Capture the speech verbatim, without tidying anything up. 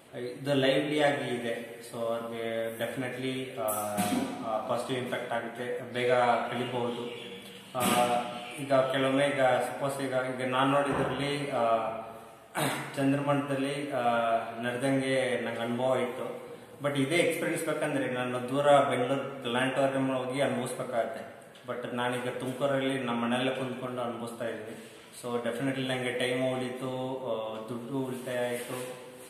ಇದು ಲೈವ್ಲಿ ಆಗಿ ಇದೆ. ಸೊ ಅವ್ರಿಗೆ ಡೆಫಿನೆಟ್ಲಿ ಪಾಸಿಟಿವ್ ಇಂಪ್ಯಾಕ್ಟ್ ಆಗುತ್ತೆ, ಬೇಗ ಕಲಿಬಹುದು. ಈಗ ಕೆಲವೊಮ್ಮೆ ಈಗ ಸಪೋಸ್ ಈಗ ಈಗ ನಾನು ನೋಡಿದ್ರಲ್ಲಿ ಚಂದ್ರಮಂಡಲದಲ್ಲಿ ನಡೆದಂಗೆ ನಂಗೆ ಅನುಭವ ಇತ್ತು. ಬಟ್ ಇದೇ ಎಕ್ಸ್ಪೀರಿಯನ್ಸ್ ಬೇಕಂದ್ರೆ ನಾನು ದೂರ ಬೆಂಗಳೂರು ಪ್ಲಾನೆಟೋರಿಯಂ ಹೋಗಿ ಅನುಭವಿಸ್ಬೇಕಾಗತ್ತೆ. ಬಟ್ ನಾನೀಗ ತುಮಕೂರಲ್ಲಿ ನಮ್ಮ ಮನೆಯಲ್ಲೇ ಕುಂತ್ಕೊಂಡು ಅನುಭವಿಸ್ತಾ ಇದ್ದೀನಿ. ಸೊ ಡೆಫಿನೆಟ್ಲಿ ನನಗೆ ಟೈಮ್ ಉಳಿತು, ದುಡ್ಡು ಉಳಿತಾಯ ಆಯಿತು,